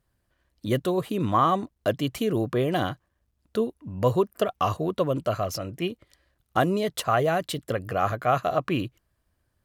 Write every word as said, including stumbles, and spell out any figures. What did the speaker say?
यतो हि माम् अतिथिरूपेण तु बहुत्र आहूतवन्तः सन्ति अन्यछायाचित्रग्राहकाः अपि